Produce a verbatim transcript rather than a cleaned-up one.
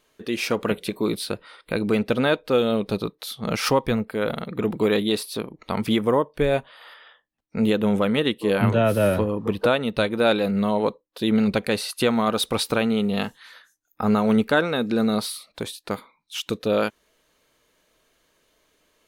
Это еще практикуется. Как бы интернет, вот этот шопинг, грубо говоря, есть там в Европе, я думаю, в Америке, да, в да. Британии и так далее, но вот именно такая система распространения, она уникальная для нас, то есть это что-то...